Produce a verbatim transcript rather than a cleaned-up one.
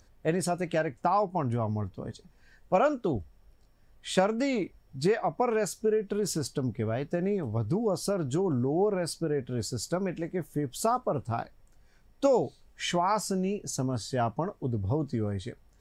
એની સાથે ક્યારેક તાવ પણ જોવા મળતો હોય છે. પરંતુ શરદી જે અપર રેસ્પિરેટરી સિસ્ટમ કહેવાય તેની વધુ અસર જો લોઅર રેસ્પિરેટરી સિસ્ટમ એટલે કે ફેફસા પર થાય તો શ્વાસની સમસ્યા પણ ઉદ્ભવતી હોય છે.